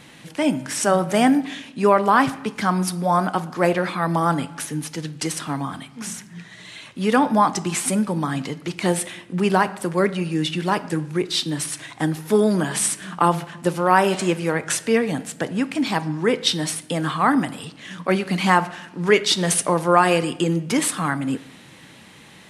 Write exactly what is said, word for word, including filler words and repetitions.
thing. So then your life becomes one of greater harmonics instead of disharmonics. You don't want to be single-minded, because we like the word you use, you like the richness and fullness of the variety of your experience, but you can have richness in harmony, or you can have richness or variety in disharmony.